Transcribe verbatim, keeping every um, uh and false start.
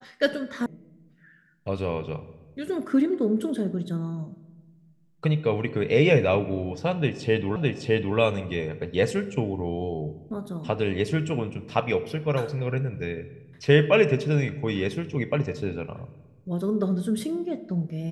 그러니까 좀 다, 맞아, 맞아. 요즘 그림도 엄청 잘 그리잖아. 그니까 우리 그 에이아이 나오고 사람들이 제일 놀, 사람들이 제일 놀라는 게 약간 예술 쪽으로 맞아. 다들 예술 쪽은 좀 답이 없을 거라고 생각을 했는데 제일 빨리 대체되는 게 거의 예술 쪽이 빨리 대체되잖아. 맞아. 근데, 근데 좀 신기했던 게